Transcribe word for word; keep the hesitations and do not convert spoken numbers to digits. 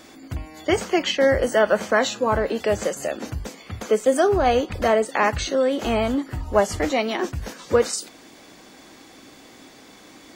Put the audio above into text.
This picture is of a freshwater ecosystem. This is a lake that is actually in West Virginia, which